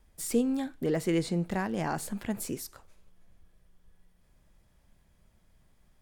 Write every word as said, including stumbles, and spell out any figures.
Segna della sede centrale a San Francisco.